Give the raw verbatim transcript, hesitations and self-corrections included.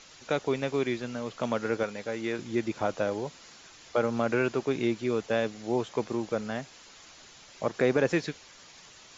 का कोई ना कोई रीजन है उसका मर्डर करने का, ये ये दिखाता है वो। पर मर्डर तो कोई एक ही होता है, वो उसको प्रूव करना है। और कई बार ऐसी